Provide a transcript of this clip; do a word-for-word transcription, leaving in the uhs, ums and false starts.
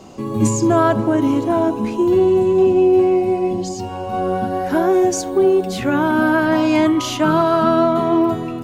It's not what it appears, 'cause we try and show